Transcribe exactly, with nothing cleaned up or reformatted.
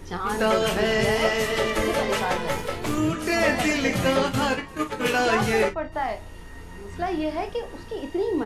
तो है टूटे दिल का हर टुकड़ा ये पड़ता है। मसला ये है कि उसकी इतनी